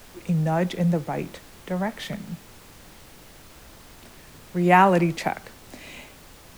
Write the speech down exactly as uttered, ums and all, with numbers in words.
a nudge in the right direction. Reality check.